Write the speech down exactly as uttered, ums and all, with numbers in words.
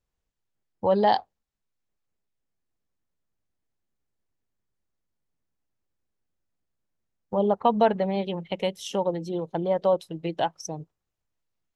ولا؟ ولا كبر دماغي من حكاية الشغل دي وخليها تقعد في البيت احسن.